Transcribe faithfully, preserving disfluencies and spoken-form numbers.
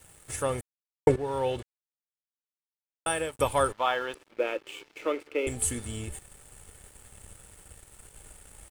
Trunks in the world outside of the heart virus that Trunks came to the